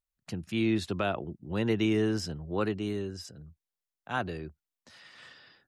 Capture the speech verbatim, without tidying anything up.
confused about when it is and what it is, and I do.